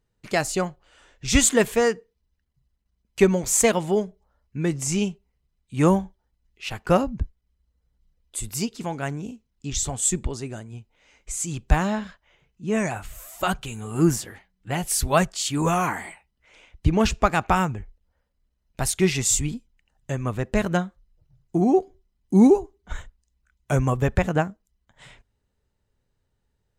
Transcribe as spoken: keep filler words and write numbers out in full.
Juste le fait que mon cerveau me dit « Yo, Jacob, tu dis qu'ils vont gagner, ils sont supposés gagner. S'ils perdent, you're a fucking loser. That's what you are. » Puis moi, je suis pas capable parce que je suis un mauvais perdant. Ou, ou, un mauvais perdant.